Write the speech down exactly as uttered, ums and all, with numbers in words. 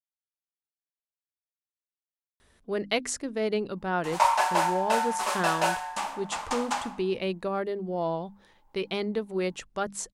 When excavating about it, a wall was found, which proved to be a garden wall, the end of which butts